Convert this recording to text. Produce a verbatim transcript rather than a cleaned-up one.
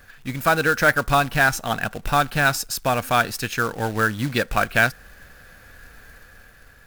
You can find the Dirt Tracker podcast on Apple Podcasts, Spotify, Stitcher, or where you get podcasts.